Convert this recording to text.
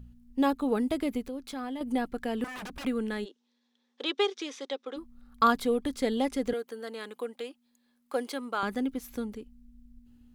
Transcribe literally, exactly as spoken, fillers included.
నాకు వంటగదితో చాలా జ్ఞాపకాలు ముడిపడి ఉన్నాయి, రిపేర్ చేసేటప్పుడు ఆ చోటు చెల్లాచెదరవుతుందని అనుకుంటే కొంచెం బాధనిపిస్తుంది.